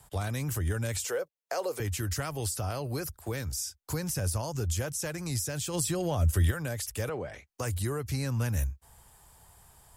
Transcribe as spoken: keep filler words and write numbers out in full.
Planning for your next trip? Elevate your travel style with Quince. Quince has all the jet-setting essentials you'll want for your next getaway, like European linen,